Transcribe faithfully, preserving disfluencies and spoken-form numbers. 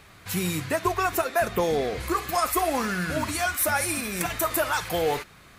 de Douglas Alberto, Grupo Azul, Uriel Saí, Cacha Cerraco,